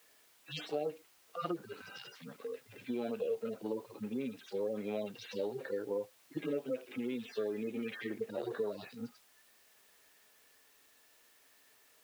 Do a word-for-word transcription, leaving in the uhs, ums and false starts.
Just like other businesses. If you wanted to open up a local convenience store and you wanted to sell liquor, well, you can open up a convenience store. You need to make sure to get that liquor license.